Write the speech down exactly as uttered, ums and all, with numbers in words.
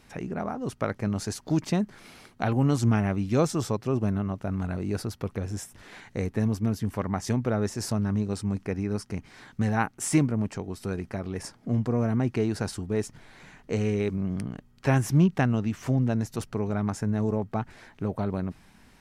ahí grabados para que nos escuchen. Algunos maravillosos, otros, bueno, no tan maravillosos porque a veces eh, tenemos menos información, pero a veces son amigos muy queridos que me da siempre mucho gusto dedicarles un programa y que ellos a su vez eh, transmitan o difundan estos programas en Europa, lo cual, bueno,